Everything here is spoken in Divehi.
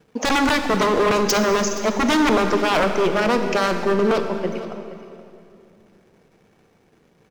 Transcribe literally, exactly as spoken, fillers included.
އިތުނުގައި ކުދަން އުޅެން ޖެހުނަސް އެކުދަންގެ މަތުގައި އޮތީ ވަރަށް ގާތް ގުޅުމެއް އުފެދިފަ